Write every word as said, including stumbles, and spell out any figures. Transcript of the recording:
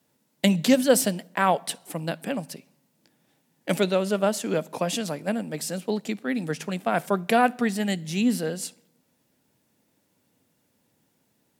and gives us an out from that penalty. And for those of us who have questions like that, doesn't make sense, we'll keep reading. Verse twenty-five, for God presented Jesus